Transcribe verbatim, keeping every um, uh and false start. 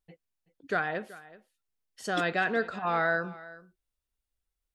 drive. So I got in her car